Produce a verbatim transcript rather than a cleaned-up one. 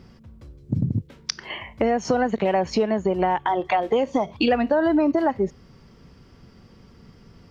Esas son las declaraciones de la alcaldesa y lamentablemente la gestión